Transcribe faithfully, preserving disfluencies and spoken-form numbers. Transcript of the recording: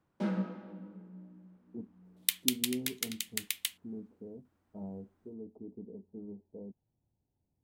Studio and Technica are still located at the Riverside.